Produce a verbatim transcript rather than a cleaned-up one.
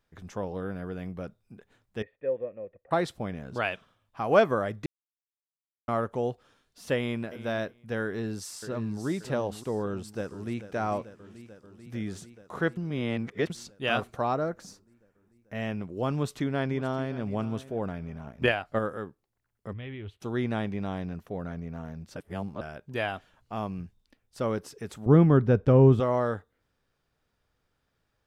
controller and everything, but they still don't know what the price point is. Right. However, I did an article saying that there is some retail stores that leaked out these premium gifts yeah. of products, and one was two ninety-nine and one was four ninety-nine. Yeah. Or or, or maybe it was three ninety-nine and four ninety-nine. Something like that. Yeah. Um. So it's it's rumored that those are